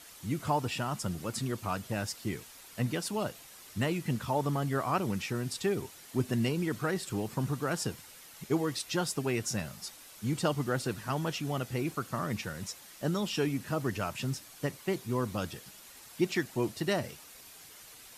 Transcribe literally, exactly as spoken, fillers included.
You call the shots on what's in your podcast queue. And guess what? Now you can call them on your auto insurance too with the Name Your Price tool from Progressive. It works just the way it sounds. You tell Progressive how much you want to pay for car insurance, and they'll show you coverage options that fit your budget. Get your quote today.